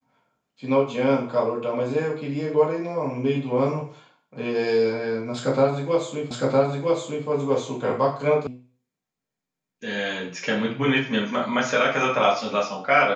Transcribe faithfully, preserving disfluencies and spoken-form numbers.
final de ano, calor e tal, mas é, eu queria agora ir no, no meio do ano, é, nas Cataratas do Iguaçu, nas Cataratas do Iguaçu, em Foz do Iguaçu, cara, bacana. É, diz que é muito bonito mesmo, mas, mas será que as atrações lá são caras?